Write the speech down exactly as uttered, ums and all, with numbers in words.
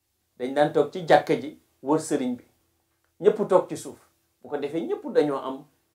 dañ daan toog ci jàkka ji wër sëriñ bi ñëpp toog ci suuf bu ko defee ñëpp dañoo am